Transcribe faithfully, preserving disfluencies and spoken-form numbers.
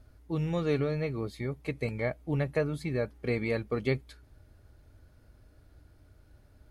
Un modelo de negocio que tenga una caducidad previa al proyecto.